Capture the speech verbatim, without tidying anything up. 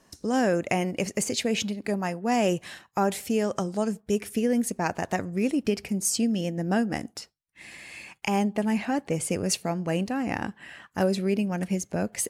explode. And if a situation didn't go my way, I would feel a lot of big feelings about that that really did consume me in the moment. And then I heard this. It was from Wayne Dyer. I was reading one of his books